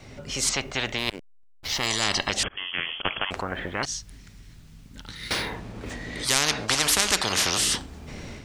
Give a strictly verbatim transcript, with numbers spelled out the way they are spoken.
hissettirdiği şeyler açısından konuşacağız. Yani bilimsel de konuşuruz.